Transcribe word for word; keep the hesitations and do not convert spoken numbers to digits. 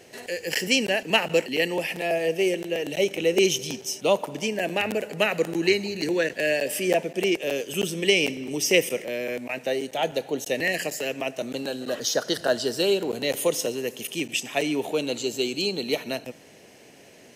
خذينا معبر لانه احنا هذا الهيكل هذا جديد، دونك بدينا معبر معبر الاولاني اللي هو فيه ابري زوز ملايين مسافر معناتها يتعدى كل سنه، خاصه معناتها من الشقيقه الجزائر، وهنا فرصه زاد كيف كيف باش نحيي اخواننا الجزائريين اللي احنا